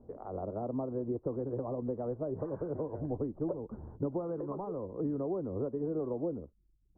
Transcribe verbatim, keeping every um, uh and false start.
Alargar más de diez toques de balón de cabeza yo lo veo muy chungo. No puede haber uno malo y uno bueno, o sea, tiene que ser los dos buenos.